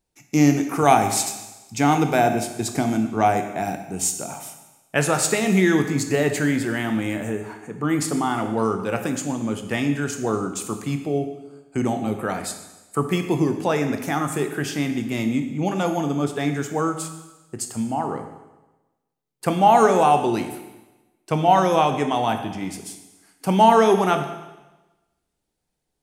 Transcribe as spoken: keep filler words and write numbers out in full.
in Christ, John the Baptist is coming right at this stuff. As I stand here with these dead trees around me, it brings to mind a word that I think is one of the most dangerous words for people who don't know Christ. For people who are playing the counterfeit Christianity game, you, you want to know one of the most dangerous words? It's tomorrow. Tomorrow I'll believe. Tomorrow I'll give my life to Jesus. Tomorrow when I've